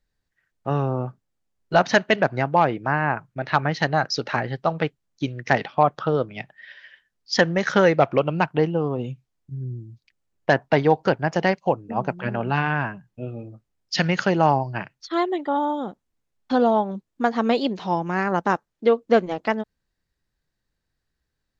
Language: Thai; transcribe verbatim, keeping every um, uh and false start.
เออแล้วฉันเป็นแบบเนี้ยบ่อยมากมันทำให้ฉันอะสุดท้ายฉันต้องไปกินไก่ทอดเพิ่มอย่างเงี้ยฉันไม่เคยแบบลดน้ำหนักได้เลยอืมแต่แต่โยเกิร์ตน่าจะได้ผลอืเนาะกับกราโนล่ามเออฉันไม่เคยลองอ่ะใช่มันก็เธอลองมันทำให้อิ่มท้องมากแล้วแบบเดี๋ยวเดี๋ยวนี้กัน